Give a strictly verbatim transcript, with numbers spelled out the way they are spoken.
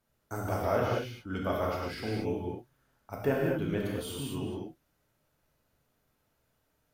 Un barrage, le barrage de Chongo, a permis de mettre sous eau